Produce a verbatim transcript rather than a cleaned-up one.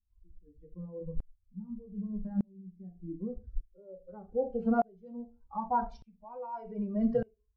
unsprezece până la urmă. N-am văzut domnul Traian o inițiativă, raportul sunat de genul, am participat la evenimentele